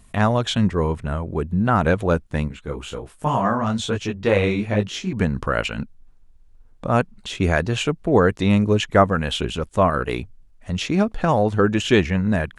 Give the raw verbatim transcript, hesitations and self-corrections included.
Alexandrovna would not have let things go so far on such a day had she been present. But she had to support the English governess's authority, and she upheld her decision that